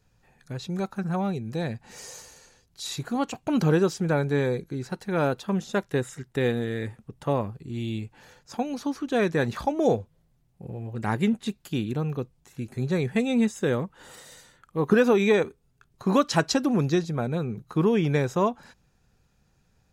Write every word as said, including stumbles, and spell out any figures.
심각한 상황인데 지금은 조금 덜해졌습니다. 근데 이 사태가 처음 시작됐을 때부터 이 성소수자에 대한 혐오, 어, 낙인 찍기 이런 것들이 굉장히 횡행했어요. 어, 그래서 이게 그것 자체도 문제지만은 그로 인해서